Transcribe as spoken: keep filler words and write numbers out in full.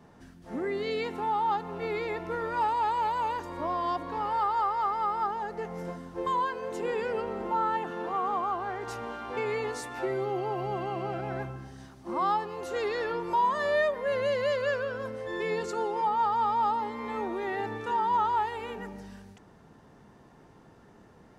Breathe on me, breath of God, until my heart is pure, until my will is one with thine.